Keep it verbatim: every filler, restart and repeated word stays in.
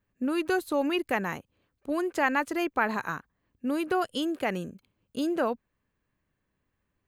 -ᱱᱩᱭ ᱫᱚ ᱥᱚᱢᱤᱨ ᱠᱟᱱᱟᱭ, ᱯᱩᱱ ᱪᱟᱱᱟᱪ ᱨᱮᱭ ᱯᱟᱲᱦᱟᱜᱼᱟ ᱾ ᱱᱩᱭ ᱫᱚ ᱤᱧ ᱠᱟᱹᱱᱟᱹᱧ, ᱤᱧ ᱫᱚ